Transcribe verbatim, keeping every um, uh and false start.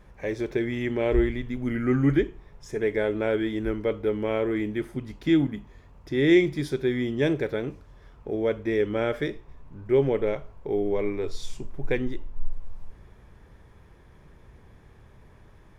hayso tawi maaroye liɗɗi ɓuri lollude Sénégal naaɓe ina mbadda maaroye ndefuji kewɗi teŋti so tawi ñanka tan o wadde maafe domoda o walla suppu kanje